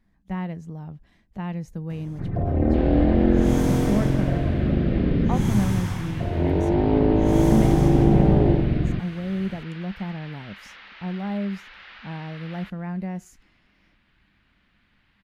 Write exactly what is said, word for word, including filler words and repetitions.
That is love. That is the way in which we love each other. The fourth pillar, also known as commitment, is a way that we look at our lives. Our lives, uh, the life around us,